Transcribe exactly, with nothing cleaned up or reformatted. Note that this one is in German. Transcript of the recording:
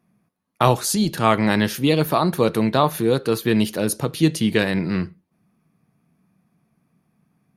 Auch Sie tragen eine schwere Verantwortung dafür, dass wir nicht als Papiertiger enden.